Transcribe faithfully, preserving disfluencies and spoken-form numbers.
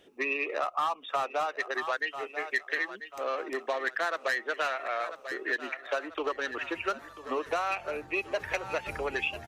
د عام ساده د غریبانه ژوند کې کړي یو باوقاره بایزه یعنی اقتصادي توګه به مشکل نو دا د خلک ځکه کولای شي